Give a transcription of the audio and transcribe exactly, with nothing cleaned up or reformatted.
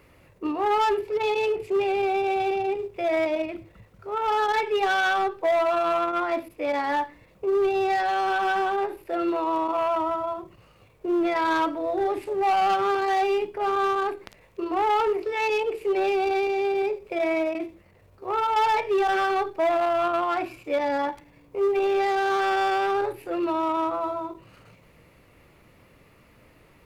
Mondslingsmyntet, grådiga påse, ner små. Nabosvajkas, mondslingsmyntet, grådiga påse, ner små.